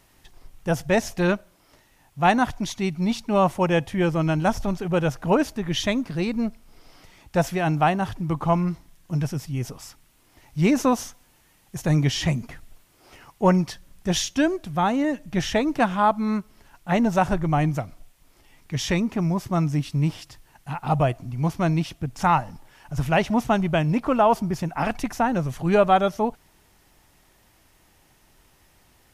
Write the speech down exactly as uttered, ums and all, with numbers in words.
Das Beste, Weihnachten steht nicht nur vor der Tür, sondern lasst uns über das größte Geschenk reden, das wir an Weihnachten bekommen, und das ist Jesus. Jesus ist ein Geschenk. Und das stimmt, weil Geschenke haben eine Sache gemeinsam. Geschenke muss man sich nicht erarbeiten, die muss man nicht bezahlen. Also vielleicht muss man wie beim Nikolaus ein bisschen artig sein, also früher war das so.